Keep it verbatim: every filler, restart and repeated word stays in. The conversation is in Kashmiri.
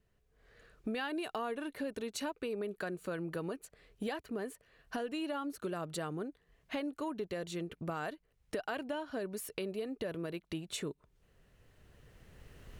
میانہِ آرڈرُٕ خٲطرٕ چھا پیمیٚنٹ کنفٔرم گٔمٕژ یتھ مَنٛز ہلدیٖرامز گۄلاب جامُن ہٮ۪نٛکو ڈِٹٔرجنٛٹ بار تہٕ ارداہ ہربس اِنٛڈین ٹٔرمٔرک ٹی چھ؟